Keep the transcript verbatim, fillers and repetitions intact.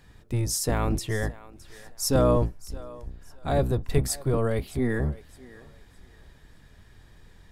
these sounds here. So I have the pig squeal right here.